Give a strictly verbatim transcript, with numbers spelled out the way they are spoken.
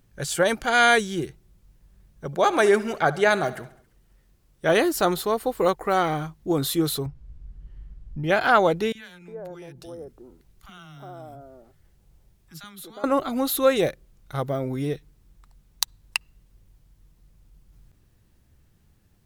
Ɛsrɛn paa yie. Ɛboa ma yɛhu adeɛ anadwo. Yɛayɛ nsamsoɔ foforɔ koraa wɔ nsuo so. Nnua a wɔde yɛɛ no bo yɛ den paa. Nsamsoɔ no ahosuo yɛ ahabanwoyɛ.